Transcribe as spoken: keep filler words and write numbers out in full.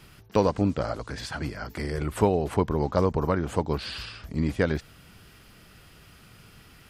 Todo apunta a lo que se sabía, que el fuego fue provocado por varios focos iniciales